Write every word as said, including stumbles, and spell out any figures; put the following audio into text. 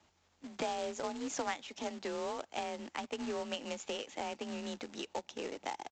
there's only so much you can do, and I think you will make mistakes, and I think you need to be okay with that.